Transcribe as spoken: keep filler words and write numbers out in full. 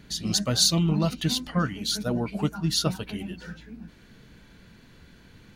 by some leftist parties that were quickly suffocated.